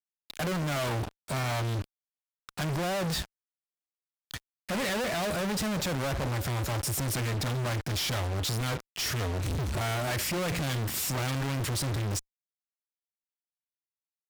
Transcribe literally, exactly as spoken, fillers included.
I don't know. Um, I'm glad. Every, every, every time I try to wrap up my final thoughts, it seems like I don't like the show, which is not true. Uh, I feel like I'm floundering for something to